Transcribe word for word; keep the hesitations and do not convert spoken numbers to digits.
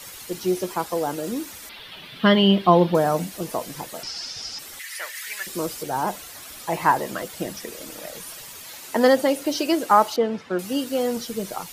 the juice of half a lemon, honey, olive oil, and salt and pepper. So pretty much most of that I had in my pantry anyways. And then it's nice because she gives options for vegans. She gives